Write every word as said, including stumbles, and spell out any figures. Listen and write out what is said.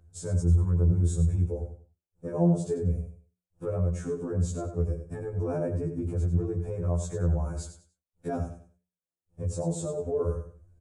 Senses were to lose some people. It almost did me. But I'm a trooper and stuck with it, and I'm glad I did because it really paid off scare-wise. God. It's also horror.